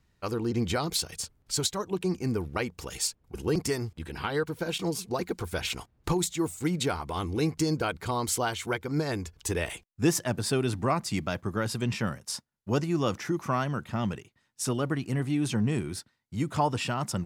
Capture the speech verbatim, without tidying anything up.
other leading job sites. So start looking in the right place. With LinkedIn, you can hire professionals like a professional. Post your free job on linkedin dot com slash recommend today. This episode is brought to you by Progressive Insurance. Whether you love true crime or comedy, celebrity interviews or news, you call the shots on